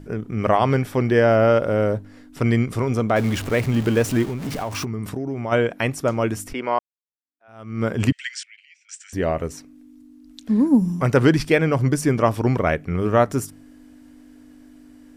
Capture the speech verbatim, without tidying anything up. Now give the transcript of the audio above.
im Rahmen von der, äh, von den, von unseren beiden Gesprächen, liebe Leslie und ich auch schon mit dem Frodo mal ein, zwei Mal das Thema ähm, Lieblingsreleases des Jahres. Uh. Und da würde ich gerne noch ein bisschen drauf rumreiten. Du hattest